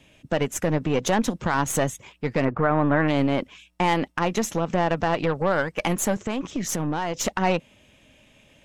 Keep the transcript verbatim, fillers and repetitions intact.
but it's going to be a gentle process. You're going to grow and learn in it. And I just love that about your work. And so thank you so much. I